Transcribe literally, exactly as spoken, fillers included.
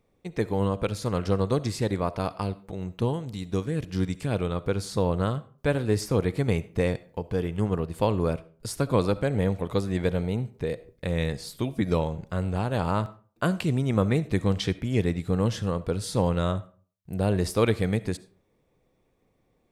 Niente come una persona al giorno d'oggi sia arrivata al punto di dover giudicare una persona per le storie che mette o per il numero di follower. Sta cosa per me è un qualcosa di veramente eh, stupido, andare a anche minimamente concepire di conoscere una persona dalle storie che mette